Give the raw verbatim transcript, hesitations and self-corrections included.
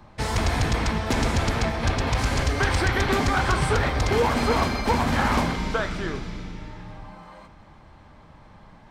Michigan New Mexico City, what's up? Fuck out! Thank you.